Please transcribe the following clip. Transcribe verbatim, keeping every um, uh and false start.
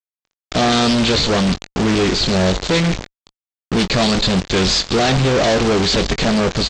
Um, just one really small thing. We commented this line here out where we set the camera position